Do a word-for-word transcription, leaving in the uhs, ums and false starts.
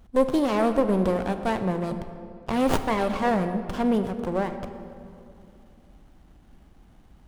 Looking out of the window at that moment, I espied Helen coming up the ramp.